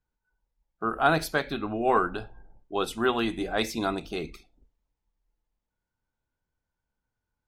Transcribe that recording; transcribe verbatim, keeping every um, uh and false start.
Her unexpected award was really the icing on the cake.